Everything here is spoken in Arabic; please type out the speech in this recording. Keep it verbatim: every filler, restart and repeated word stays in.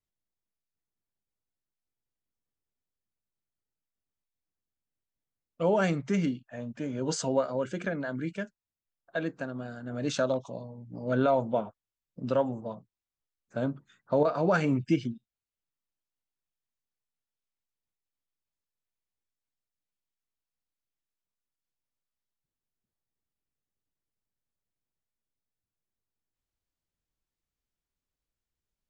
هو هينتهي هينتهي بص، هو هو الفكره ان امريكا قالت انا ما انا ماليش علاقه، ولعوا في بعض، اضربوا في بعض، فاهم؟ هو هو هينتهي.